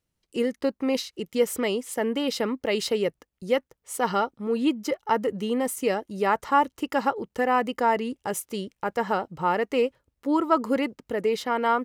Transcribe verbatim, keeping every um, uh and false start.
इल्तुत्मिश् इत्यस्मै सन्देशं प्रैषयत् यत् सः मुइज्ज् अद् दीनस्य याथार्थिकः उत्तराधिकारी अस्ति अतः भारते पूर्वघुरिद् प्रदेशानां